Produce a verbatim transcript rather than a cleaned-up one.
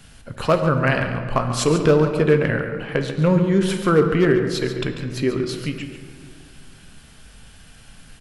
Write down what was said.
A clever man, upon so delicate an errand, has no use for a beard save to conceal his features.